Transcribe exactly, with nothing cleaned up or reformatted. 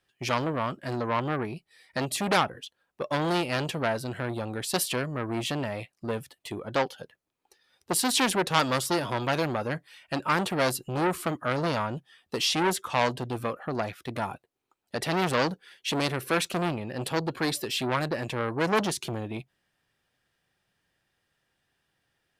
Jean-Laurent and Laurent-Marie, and two daughters, but only Anne-Thérèse and her younger sister, Marie-Jeanne, lived to adulthood. The sisters were taught mostly at home by their mother, and Anne-Thérèse knew from early on that she was called to devote her life to God. At ten years old, she made her first communion and told the priest that she wanted to enter a religious community